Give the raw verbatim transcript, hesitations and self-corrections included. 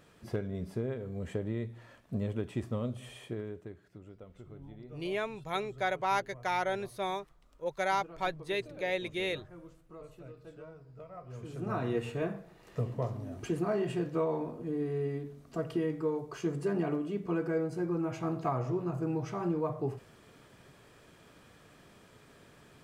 Celnicy musieli nieźle cisnąć tych, którzy tam przychodzili. नियम भंग करबाक कारण से ओकरा फज्जत कैल गेल. Przyznaje się, Dokładnie. przyznaje się do y, takiego krzywdzenia ludzi polegającego na szantażu, na wymuszaniu łapów.